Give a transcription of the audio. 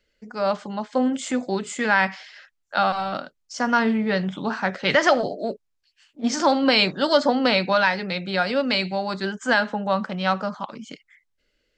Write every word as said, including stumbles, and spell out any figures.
那个什么风区、湖区来，呃，相当于远足还可以。但是我我你是从美，如果从美国来就没必要，因为美国我觉得自然风光肯定要更好一些。